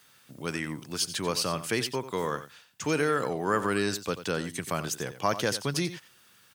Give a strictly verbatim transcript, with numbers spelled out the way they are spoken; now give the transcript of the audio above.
whether you listen to us on Facebook or Twitter or wherever it is, but uh, you can find us there. Podcast Quincy.